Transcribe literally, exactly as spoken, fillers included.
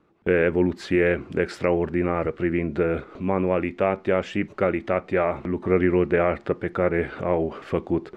evoluție extraordinară privind manualitatea și calitatea lucrărilor de artă pe care au făcut.